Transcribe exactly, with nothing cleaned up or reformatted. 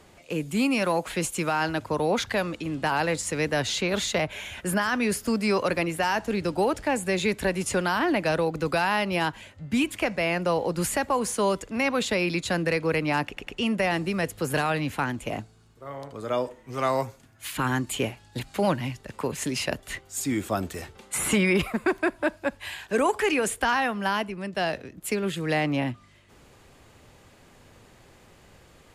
Edini rock festival na Koroškem in daleč seveda širše. Z nami v studiu organizatorji dogodka, zdaj že tradicionalnega rock dogajanja, bitke bendov od vse povsod, Nebojša Ilić, Andrej Gorenjak in Dejan Dimec. Pozdravljeni, fantje. Zdravo. Pozdrav. Zdravo. Fantje, lepo, ne, tako slišati. Sivi fantje. Sivi. Rockerji ostajajo mladi, menda celo življenje.